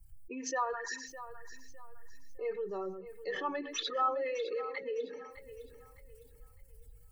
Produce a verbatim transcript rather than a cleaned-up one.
Exato, é verdade. É, realmente Portugal é, é pequenino.